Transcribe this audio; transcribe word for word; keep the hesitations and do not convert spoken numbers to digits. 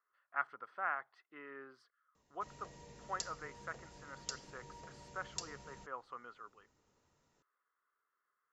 after the fact is, what's the point of a second Sinister Six, especially if they fail so miserably?